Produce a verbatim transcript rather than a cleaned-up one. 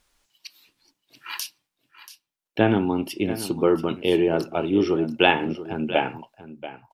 Tenements in suburban areas are usually bland and banal.